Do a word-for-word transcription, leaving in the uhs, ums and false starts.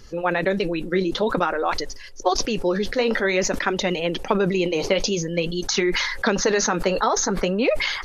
one I don't think we really talk about a lot. It's sports people whose playing careers have come to an end, probably in their thirties, and they need to consider something else, something new.